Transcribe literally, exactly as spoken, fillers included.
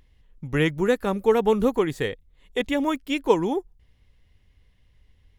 ব্ৰেকবোৰে কাম কৰা বন্ধ কৰিছে। এতিয়া মই কি কৰোঁ?